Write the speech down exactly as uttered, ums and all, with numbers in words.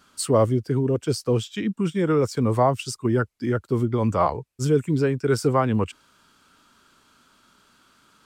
sławił tych uroczystości i później relacjonowałem wszystko, jak, jak to wyglądało. Z wielkim zainteresowaniem oczywiście.